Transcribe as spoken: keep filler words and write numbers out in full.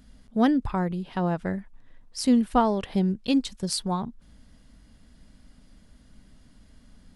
One party, however, soon followed him into the swamp.